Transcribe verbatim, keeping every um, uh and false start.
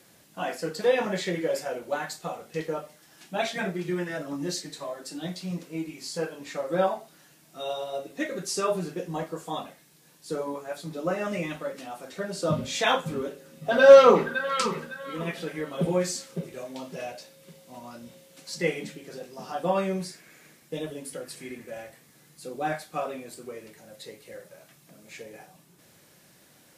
Hi, so today I'm going to show you guys how to wax pot a pickup. I'm actually going to be doing that on this guitar. It's a nineteen eighty-seven Charvel. Uh, the pickup itself is a bit microphonic, so I have some delay on the amp right now. If I turn this up and shout through it, hello! Hello! You can actually hear my voice. We don't want that on stage because at high volumes, then everything starts feeding back. So wax potting is the way to kind of take care of that. I'm going to show you how.